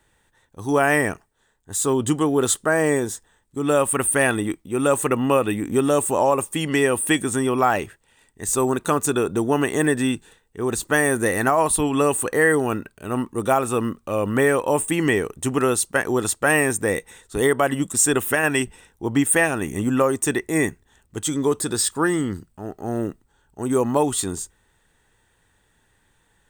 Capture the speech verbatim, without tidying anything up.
of who I am. And so Jupiter would expand your love for the family, your love for the mother, your love for all the female figures in your life. And so when it comes to the, the woman energy, it would expand that. And also love for everyone, regardless of uh, male or female. Jupiter would expand that. So everybody you consider family will be family, and you loyal to the end. But you can go to the extreme on, on, on your emotions.